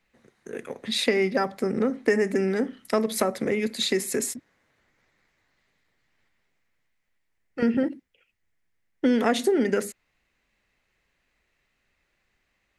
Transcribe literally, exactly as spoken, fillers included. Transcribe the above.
Şey yaptın mı? Denedin mi? Alıp satmayı, yurt dışı hissesi. Hı hı. Hı, açtın mı Midas?